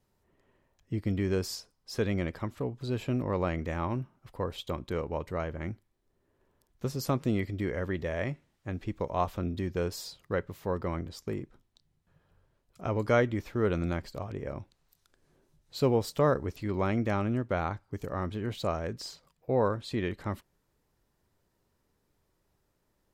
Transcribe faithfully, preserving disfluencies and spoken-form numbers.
You can do this sitting in a comfortable position or laying down. Of course, don't do it while driving. This is something you can do every day, and people often do this right before going to sleep. I will guide you through it in the next audio. So we'll start with you laying down on your back with your arms at your sides or seated comfortably.